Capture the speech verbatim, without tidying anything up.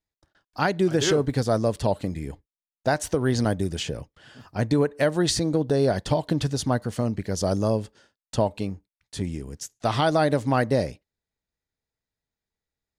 I do this I do. show because I love talking to you. That's the reason I do the show. I do it every single day. I talk into this microphone because I love talking to you. It's the highlight of my day.